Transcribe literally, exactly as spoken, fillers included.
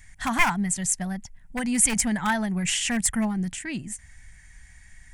Ha ha, Mister Spilett. What do you say to an island where shirts grow on the trees?